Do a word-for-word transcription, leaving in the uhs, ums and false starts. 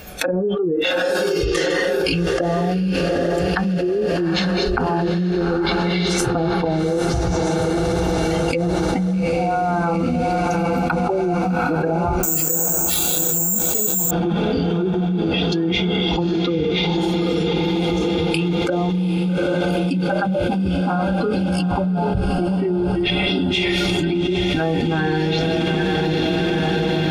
para os dois. Então, às vezes, as mulheres que são fodas, elas têm a política da encerrada nos condutores. Então, isso acaba comunicando e como conteúdos nas